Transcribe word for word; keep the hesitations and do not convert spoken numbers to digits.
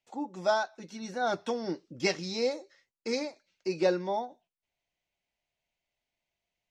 Cook va utiliser un ton guerrier et également